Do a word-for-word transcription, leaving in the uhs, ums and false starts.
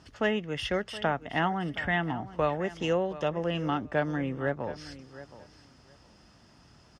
Played with shortstop Alan Trammell while with the old Double-A Montgomery Rebels.